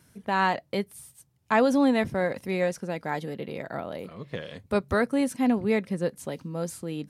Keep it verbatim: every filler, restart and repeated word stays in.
that it's, I was only there for three years because I graduated a year early. Okay. But Berkeley is kind of weird because it's like mostly